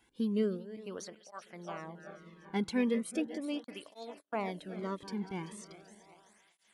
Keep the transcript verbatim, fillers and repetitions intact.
He knew he was an orphan now, and turned instinctively to the old friend who loved him best.